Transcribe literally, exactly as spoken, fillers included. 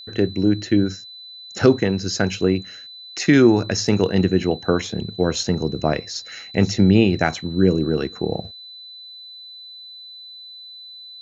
Bluetooth tokens essentially to a single individual person or a single device. And to me, that's really, really cool.